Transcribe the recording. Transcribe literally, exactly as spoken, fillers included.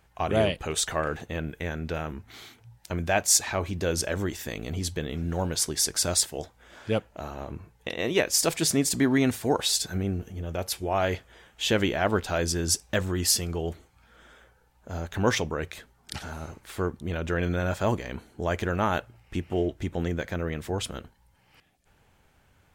audio right. postcard. And, and um, I mean, that's how he does everything. And he's been enormously successful. Yep. Um, and yeah, stuff just needs to be reinforced. I mean, you know, that's why Chevy advertises every single uh, commercial break uh, for, you know, during an N F L game. Like it or not, people people need that kind of reinforcement.